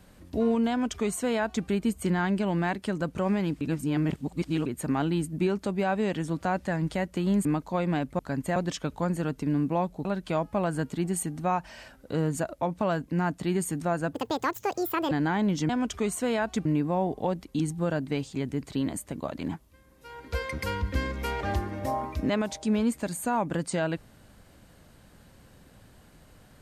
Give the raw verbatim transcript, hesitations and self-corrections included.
U Nemačkoj sve jači pritisci na Angelu Merkel da promeni prigazijama Ilicama. List Bild objavio je rezultate ankete Insima kojima je podrška konzervativnom bloku Larke opala za trideset dva za, opala na trideset dva zarez pet posto i sada je na najnižem Nemačkoj sve jači nivou od izbora dve hiljade trinaeste. godine. Nemački ministar saobraćaja